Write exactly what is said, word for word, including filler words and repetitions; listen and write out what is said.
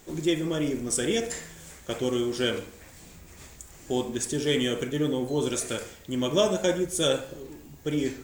к Деве Марии в Назарет, которая уже по достижению определенного возраста не могла находиться при